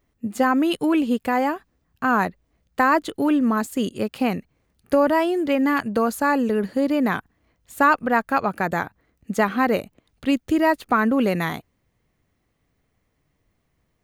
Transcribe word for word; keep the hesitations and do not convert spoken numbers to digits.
ᱡᱟᱢᱤᱼᱩᱞᱼᱦᱤᱠᱟᱭᱟ ᱟᱨ ᱛᱟᱡᱼᱩᱞᱼᱢᱟᱥᱤ ᱮᱠᱷᱮᱱ ᱛᱚᱨᱟᱭᱤᱱ ᱨᱮᱱᱟᱜ ᱫᱚᱥᱟᱨ ᱞᱟᱹᱲᱦᱟᱹᱭ ᱨᱮᱱᱟᱜ ᱥᱟᱵ ᱨᱟᱠᱟᱵ ᱟᱠᱟᱫᱟ, ᱡᱟᱦᱟᱸᱨᱮ ᱯᱨᱤᱛᱷᱤᱨᱟᱡᱽ ᱯᱟᱸᱰᱩ ᱞᱮᱱᱟᱭ ᱾